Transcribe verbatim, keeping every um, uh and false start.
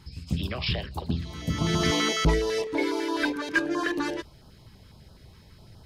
y no ser comido.